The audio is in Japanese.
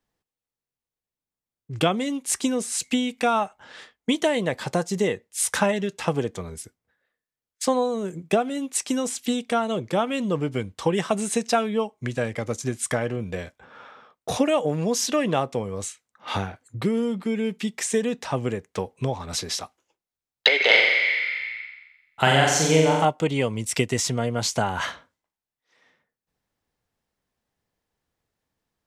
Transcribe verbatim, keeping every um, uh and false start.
画面付きのスピーカーみたいな形で使えるタブレットなんです。その画面付きのスピーカーの画面の部分取り外せちゃうよみたいな形で使えるんで、これは面白いなと思います。はい。Google Pixel タブレットの話でした。怪しげなアプリを見つけてしまいました。